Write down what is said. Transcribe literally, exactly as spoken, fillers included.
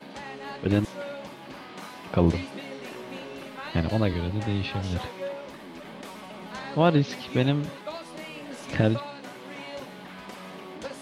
Öden kaldım. Yani ona göre de değişebilir. O risk benim tercih